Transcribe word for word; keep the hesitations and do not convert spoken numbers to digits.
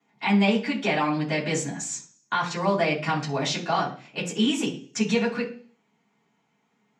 and they could get on with their business. After all, they had come to worship God. It's easy to give a quick